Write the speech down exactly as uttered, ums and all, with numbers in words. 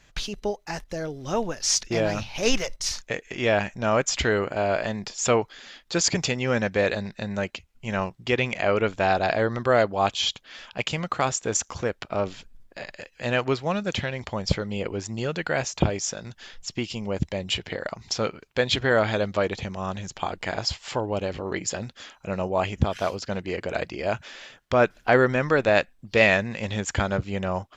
people at their lowest, and I Yeah. hate it. Uh, Yeah, no, it's true. Uh, and so just continuing a bit and, and like, you know, getting out of that, I, I remember I watched, I came across this clip of, uh, and it was one of the turning points for me. It was Neil deGrasse Tyson speaking with Ben Shapiro. So Ben Shapiro had invited him on his podcast for whatever reason. I don't know why he thought that was going to be a good idea. But I remember that Ben, in his kind of, you know,